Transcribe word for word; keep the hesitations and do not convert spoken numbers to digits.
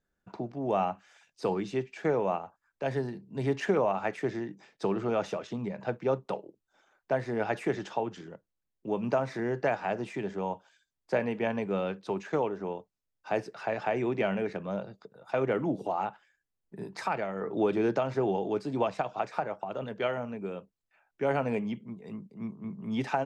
瀑布啊，走一些 trail 啊，但是那些 trail 啊，还确实走的时候要小心点，它比较陡，但是还确实超值。我们当时带孩子去的时候，在那边那个走 trail 的时候，还还还有点那个什么，还有点路滑，呃，差点我觉得当时我我自己往下滑，差点滑到那边上那个边上那个泥泥泥泥滩